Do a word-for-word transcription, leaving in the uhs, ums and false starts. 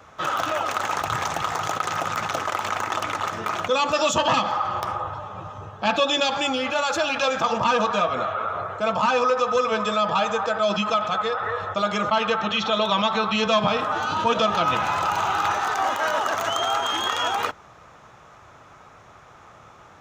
তাহলে আপনার তো স্বভাব, এতদিন আপনি লিডার আছেন, লিডারই থাকুন, ভাই হতে হবে না। কেন ভাই হলে তো বলবেন যে না ভাইদের তো একটা অধিকার থাকে, তাহলে গ্রেফাইডে পঁচিশটা লোক আমাকেও দিয়ে দাও ভাই, ওই দরকার নেই।